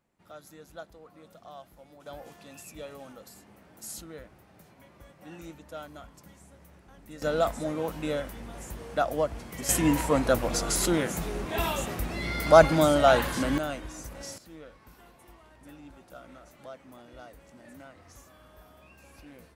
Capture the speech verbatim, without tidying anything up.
Because there's a lot out there to offer more than what we can see around us. I swear. Believe it or not. There's a lot more out there than what we see in front of us. I swear. Bad man life, not nice. I swear. Believe it or not, bad man life, not nice. I swear.